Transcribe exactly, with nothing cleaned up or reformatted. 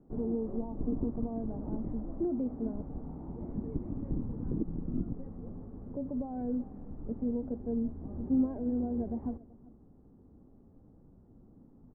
Kookaburra acho tudo isso now. Kookaburras, if you look at them, you might realize that they have